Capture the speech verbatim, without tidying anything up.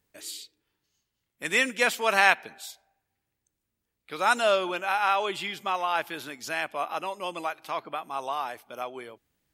Yes. And then guess what happens? Because I know, and I always use my life as an example. I don't normally like to talk about my life, but I will.